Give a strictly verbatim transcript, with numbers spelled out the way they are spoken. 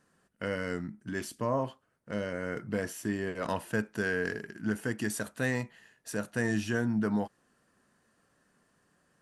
Euh, les sports, euh, ben c'est euh, en fait euh, le fait que certains, certains jeunes de Montréal